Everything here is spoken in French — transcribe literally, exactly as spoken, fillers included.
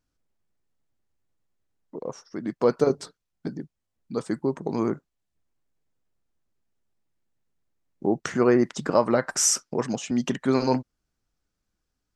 Bah, faut faire des patates. Fait des- On a fait quoi pour Noël? Oh purée, les petits gravlax. Moi, je m'en suis mis quelques-uns dans le